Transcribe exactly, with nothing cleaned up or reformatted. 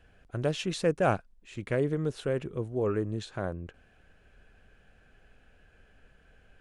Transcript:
And as she said that, she gave him a thread of wool in his hand.